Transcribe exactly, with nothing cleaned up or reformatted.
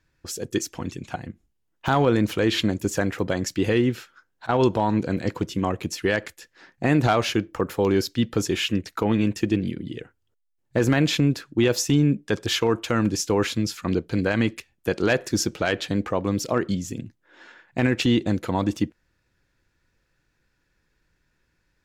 at this point in time. How will inflation and the central banks behave? How will bond and equity markets react? And how should portfolios be positioned going into the new year? As mentioned, we have seen that the short-term distortions from the pandemic that led to supply chain problems are easing. Energy and commodity